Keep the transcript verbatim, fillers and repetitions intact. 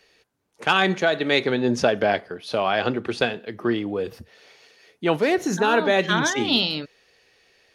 Keim tried to make him an inside backer, so I one hundred percent agree with. You know, Vance is not oh, a bad Keim. D C.